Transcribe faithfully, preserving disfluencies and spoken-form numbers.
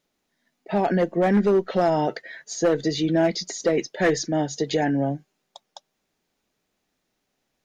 Partner Grenville Clark served as United States Postmaster General.